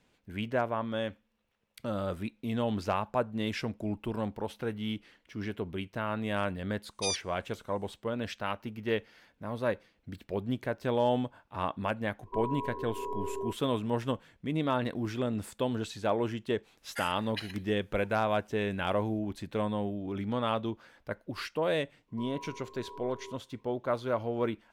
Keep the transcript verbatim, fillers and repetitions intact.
vydávame v inom západnejšom kultúrnom prostredí, či už je to Británia, Nemecko, Švajčiarsko alebo Spojené štáty, kde naozaj byť podnikateľom a mať nejakú podnikateľskú skúsenosť možno minimálne už len v tom, že si založíte stánok, kde predávate na rohu citrónovú limonádu, tak už to je niečo, čo v tej spoločnosti poukazuje a hovorí,